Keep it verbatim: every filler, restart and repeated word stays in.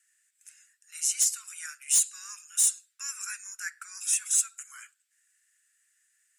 Les historiens du sport ne sont pas vraiment d'accord sur ce point.